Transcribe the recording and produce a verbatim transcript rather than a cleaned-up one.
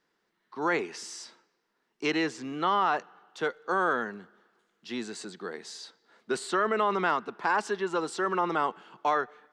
grace. It is not to earn Jesus' grace. The Sermon on the Mount, the passages of the Sermon on the Mount are